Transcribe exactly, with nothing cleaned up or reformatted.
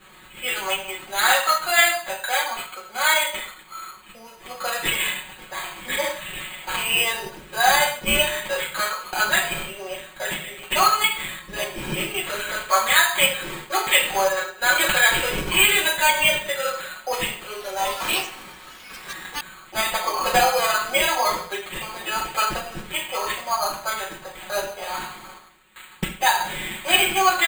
Фирма не знаю какая, такая, может кто знает. Вот, ну короче, цвет сзади, только, а сзади синий, кажется, зеленый, сзади синий, только помятый. Ну прикольно, на мне хорошо сидели наконец-то, говорю, очень трудно найти. Знаешь, такой ходовой размер может быть, на девяносто процентов стильки очень мало остается, кстати, размера. Так, ну и сделать